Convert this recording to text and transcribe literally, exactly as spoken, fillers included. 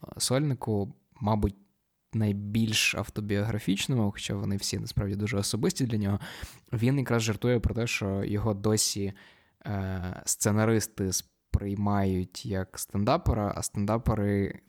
сольнику, мабуть, найбільш автобіографічному, хоча вони всі насправді дуже особисті для нього, він якраз жартує про те, що його досі е, сценаристи сприймають як стендапера, а стендапери